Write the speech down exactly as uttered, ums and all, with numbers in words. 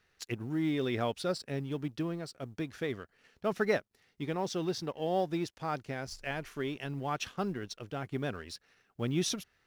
It really helps us, and you'll be doing us a big favor. Don't forget, you can also listen to all these podcasts ad-free and watch hundreds of documentaries when you subscribe